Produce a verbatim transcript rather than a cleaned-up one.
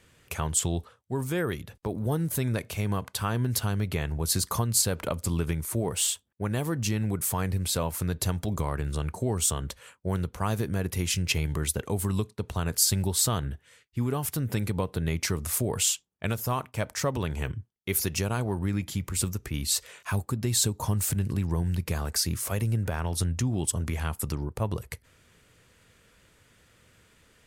counsel were varied, but one thing that came up time and time again was his concept of the living force. Whenever Jin would find himself in the temple gardens on Coruscant or in the private meditation chambers that overlooked the planet's single sun, he would often think about the nature of the Force, and a thought kept troubling him. If the Jedi were really keepers of the peace, how could they so confidently roam the galaxy fighting in battles and duels on behalf of the Republic?